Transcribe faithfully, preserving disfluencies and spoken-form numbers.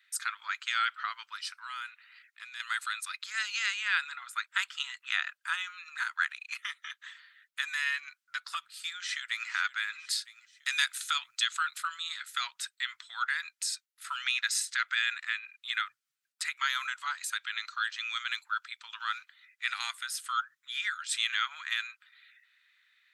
It's kind of like, yeah, I probably should run. And then my friend's like, yeah, yeah, yeah. And then I was like, I can't yet. I'm not ready. And then the Club Q shooting happened, and that felt different for me. It felt important for me to step in and, you know, take my own advice. I've been encouraging women and queer people to run in office for years, you know, and